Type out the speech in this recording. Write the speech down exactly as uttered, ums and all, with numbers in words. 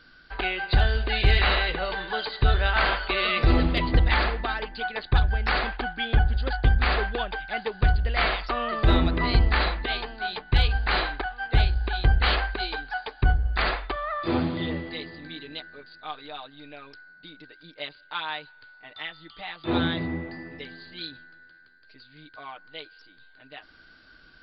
के चल दिए हम मुस्कुरा के. In the mix, the back, nobody taking a spot when it comes to being futuristic. We the one and the rest of the last. Cause I'm a Daisy, Daisy, Daisy, Daisy, Daisy. Yeah, Daisy Media Networks, all of y'all, you know, D to the E S I. And as you pass by, they see, cause we are Daisy, and that's